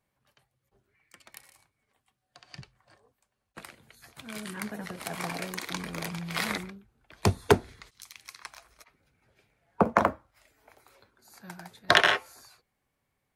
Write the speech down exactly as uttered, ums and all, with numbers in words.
So, now I'm going to put the berries in the lemon. So I just